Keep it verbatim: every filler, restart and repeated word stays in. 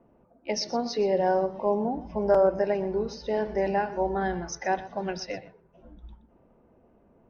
Es considerado como fundador de la industria de la goma de mascar comercial.